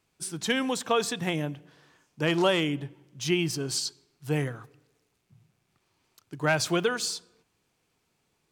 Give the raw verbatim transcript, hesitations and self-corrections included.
Since the tomb was close at hand, they laid Jesus there. The grass withers,